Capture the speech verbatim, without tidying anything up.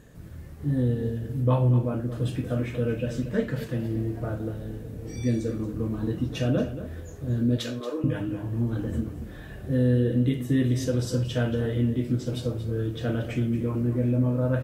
በአሁኑ ባሉት ሆስፒታሎች ደረጃ ሲታይ ከፍተኛ የሚባል ገንዘብ ነው ብሎ ማለት ይቻላል መጨመሩ እንዳለ ሆኖ ማለት ነው እንዴት ሊሰበሰብ ቻለ እንዴት መሰብሰብ ቻላችሁ የሚለውን ነገር ለማብራራት